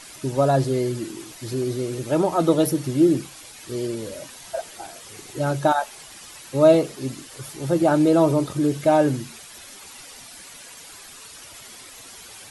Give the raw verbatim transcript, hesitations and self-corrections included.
Donc voilà, j'ai j'ai- j'ai- j'ai vraiment adoré cette ville. Et il y a un cas, ouais, et en fait, il y a un mélange entre le calme